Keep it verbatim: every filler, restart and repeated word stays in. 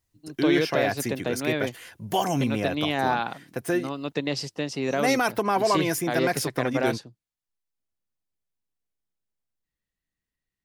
Un ő Toyota saját szintjükhöz képest baromi méltatlan. Tehát, hogy no, no tenía asistencia hidráulica. Neymartól már valamilyen szinten megszoktam, hogy időn